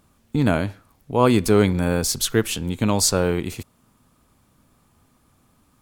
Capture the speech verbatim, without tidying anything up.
you know, while you're doing the subscription, you can also, if you